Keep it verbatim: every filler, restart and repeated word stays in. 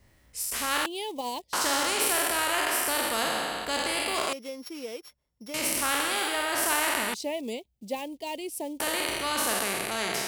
स्थानीय वा शहरी सरकारक स्तर पर कतेको एजेंसी अछि जे स्थानीय व्यवसायक विषयमे जानकारी संकलित कऽ सकैत अछि।